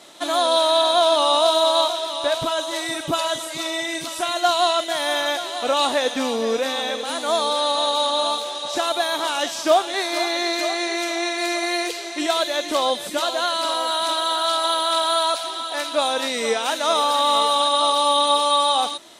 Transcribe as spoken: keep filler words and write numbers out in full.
بپذیر پس این سلام راه دور منو، شب هشتمی یادت افتادم انگاری الان